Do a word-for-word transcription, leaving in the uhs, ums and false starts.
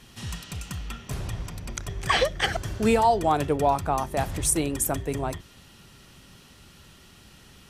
We all wanted to walk off after seeing something like